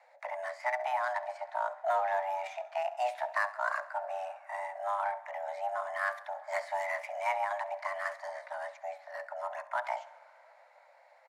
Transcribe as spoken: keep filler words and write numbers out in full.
Prema sebe ona bi se to moglo riješiti. Isto tako ako bi e, MOL preuzimao naftu za svoje rafinerije, onda bi ta nafta za Slovačku isto tako mogla poteći.